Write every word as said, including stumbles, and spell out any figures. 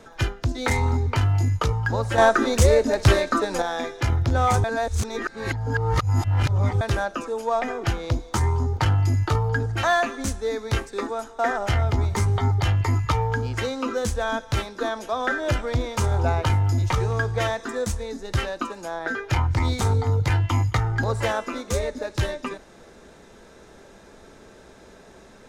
See, must have to get a check tonight. Lord, let's sneak it. Not to worry. I'll be there into a hurry. He's in the dark and I'm gonna bring a light. You sure got to visit her tonight. See, must have to get a check tonight.